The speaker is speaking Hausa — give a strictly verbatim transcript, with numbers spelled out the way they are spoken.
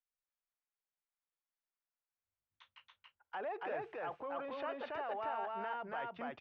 A Legas akwai wurin shakatawa na bakin